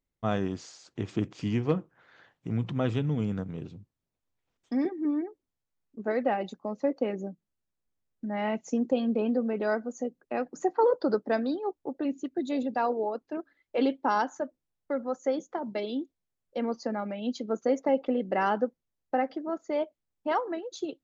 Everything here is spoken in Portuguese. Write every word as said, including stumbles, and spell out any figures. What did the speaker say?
mais efetiva e muito mais genuína mesmo. Uhum, verdade, com certeza. Né, se entendendo melhor, você é, você falou tudo. Para mim, o o princípio de ajudar o outro, ele passa por você estar bem emocionalmente, você estar equilibrado, para que você realmente